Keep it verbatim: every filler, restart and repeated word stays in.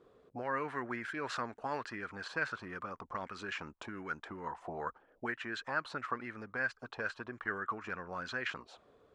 Moreover, we feel some quality of necessity about the proposition two and two are four, which is absent from even the best attested empirical generalizations.